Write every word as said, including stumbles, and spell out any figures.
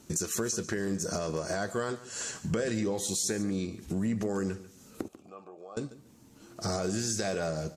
It's the first appearance of uh, Acheron, but he also sent me Reborn number one. Uh, this is that uh,